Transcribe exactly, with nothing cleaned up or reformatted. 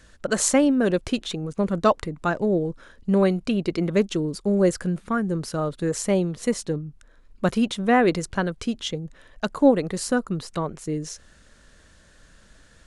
but the same mode of teaching was not adopted by all, nor indeed did individuals always confine themselves to the same system, but each varied his plan of teaching according to circumstances.